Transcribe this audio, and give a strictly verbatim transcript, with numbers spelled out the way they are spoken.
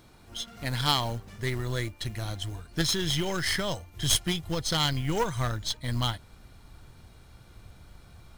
and how they relate to God's Word. This is your show to speak what's on your hearts and minds.